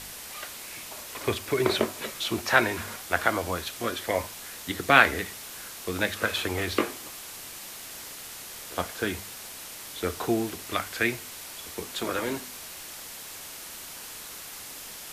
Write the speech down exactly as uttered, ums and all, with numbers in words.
plus putting some, some tannin, like I can't remember what it's, what it's for. You could buy it, but the next best thing is black tea. So cooled black tea, so put two of them in.